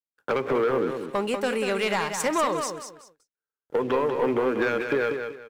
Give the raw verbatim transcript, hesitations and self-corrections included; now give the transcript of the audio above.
Arratsalde on. Ongi etorri geurera, zemoz? Ondo, ondo, ja, zehar.